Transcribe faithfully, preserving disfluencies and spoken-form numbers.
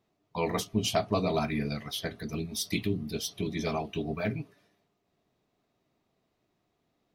El responsable de l'àrea de recerca de l'Institut d'Estudis de l'Autogovern